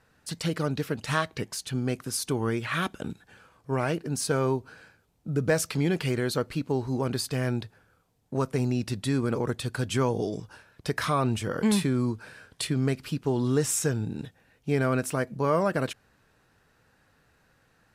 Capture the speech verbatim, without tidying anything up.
to take on different tactics to make the story happen, right? And so the best communicators are people who understand what they need to do in order to cajole, to conjure, mm. to to make people listen, you know, and it's like, well, I got to